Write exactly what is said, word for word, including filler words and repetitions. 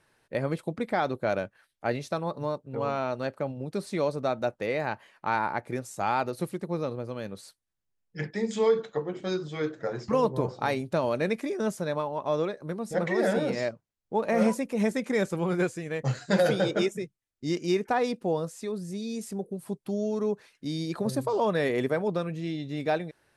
É realmente complicado, cara. A gente tá numa, numa, Eu, numa- numa época muito ansiosa da, da Terra, a, a criançada. O seu filho tem quantos anos, mais ou menos? ele tem dezoito, acabou de fazer dezoito, cara. Isso que é o Pronto. negócio, Aí, né? então, não é nem criança, né? Mas, uma- adole- mesmo assim, É mas vamos dizer assim, criança. é, o- é É. recém, recém-criança, vamos dizer assim, né? Enfim, e- esse. E, e ele tá aí, pô, ansiosíssimo com o futuro. E, e como É você isso. falou, né? Ele vai mudando de, de galho em galho.